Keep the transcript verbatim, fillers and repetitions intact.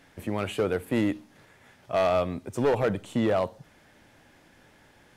If you want to show their feet, um, it's a little hard to key out